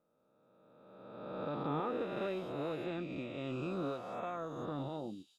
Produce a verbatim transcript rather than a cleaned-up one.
and he was far from home.